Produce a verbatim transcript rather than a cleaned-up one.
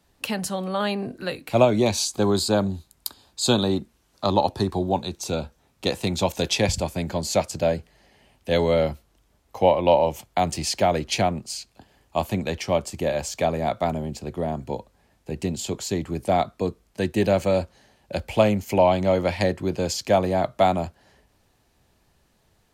Kent Online, Luke. Hello, yes, there was um, certainly a lot of people wanted to get things off their chest, I think, on Saturday. There were quite a lot of anti-Scally chants. I think they tried to get a Scally out banner into the ground, but they didn't succeed with that. But they did have a, a plane flying overhead with a Scally out banner.